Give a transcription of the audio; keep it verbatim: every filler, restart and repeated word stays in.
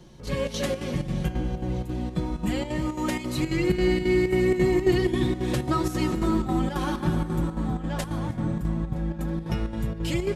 Mais où es-tu dans ces moments-là qui